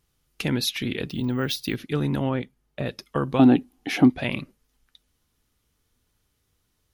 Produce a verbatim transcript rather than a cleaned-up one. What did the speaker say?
chemistry at the University of Illinois at Urbana-Champaign.